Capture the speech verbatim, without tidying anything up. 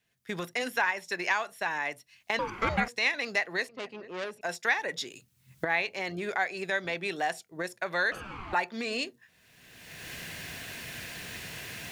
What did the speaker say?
people's insides to the outsides, and understanding that risk-taking is a strategy, right? And you are either maybe less risk-averse, like me,